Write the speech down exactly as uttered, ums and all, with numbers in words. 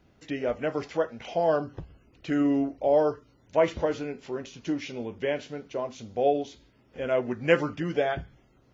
I've never threatened harm to our Vice President for Institutional Advancement, Johnson Bowles, and I would never do that